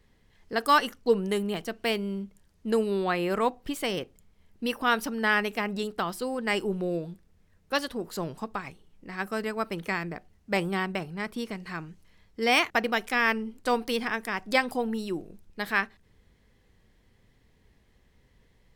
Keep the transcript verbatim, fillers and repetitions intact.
แล้วก็อีกกลุ่มหนึ่งเนี่ยจะเป็นหน่วยรบพิเศษมีความชำนาญในการยิงต่อสู้ในอุโมงค์ก็จะถูกส่งเข้าไปนะคะก็เรียกว่าเป็นการแบบแบ่งงานแบ่งหน้าที่กันทำและปฏิบัติการโจมตีทางอากาศยังคงมีอยู่นะคะ